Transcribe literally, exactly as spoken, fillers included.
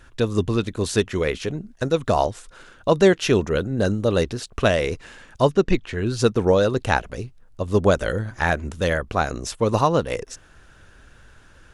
of the political situation and of golf, of their children and the latest play, of the pictures at the Royal Academy, of the weather and their plans for the holidays.